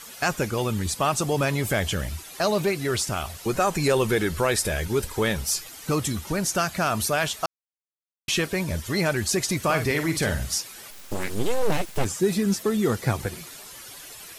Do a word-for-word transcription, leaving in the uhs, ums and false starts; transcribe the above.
Ethical and responsible manufacturing. Elevate your style without the elevated price tag with Quince. Go to quince.com slash shipping and three sixty-five day returns. When you make decisions for your company,